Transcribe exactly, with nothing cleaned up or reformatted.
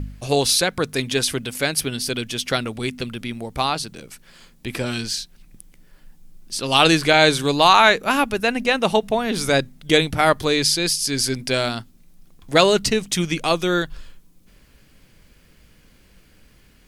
a whole separate thing just for defensemen instead of just trying to weight them to be more positive. Because a lot of these guys rely... Ah, but then again, the whole point is that getting power play assists isn't uh, relative to the other